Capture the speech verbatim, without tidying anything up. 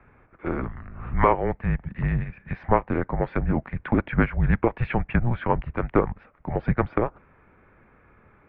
euh, marrante et, et, et smart. Elle a commencé à me dire, ok, toi tu vas jouer les partitions de piano sur un petit tam-tam. Ça a commencé comme ça.